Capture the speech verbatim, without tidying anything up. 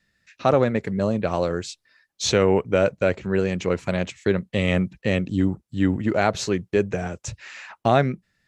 how do I make a million dollars so that, that I can really enjoy financial freedom? And, and you, you, you absolutely did that. I'm,